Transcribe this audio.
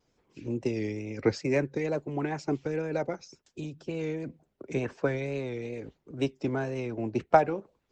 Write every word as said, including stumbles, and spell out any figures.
de residente de la comuna de San Pedro de la Paz y que eh, fue víctima de un disparo